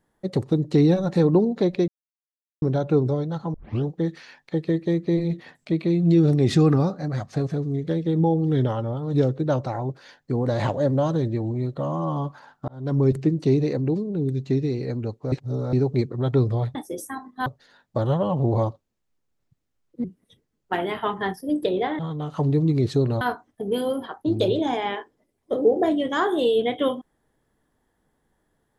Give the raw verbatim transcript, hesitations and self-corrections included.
cái trục tinh chi á, nó theo đúng cái cái mình ra trường thôi, nó không theo cái cái cái cái cái cái cái như ngày xưa nữa em học theo theo những cái cái môn này nọ nữa. Bây giờ cái đào tạo, dụ đại học em đó thì dụ như có à, năm mươi tín chỉ thì em đúng năm mươi tín chỉ thì em được uh, thi tốt nghiệp em ra trường thôi, là sẽ xong thôi. Và nó rất là phù hợp. Ừ. Vậy là hoàn thành số tín chỉ đó. Nó, nó không giống như ngày xưa nữa. À, hình như học tín Ừ. chỉ là đủ bao nhiêu đó thì ra trường.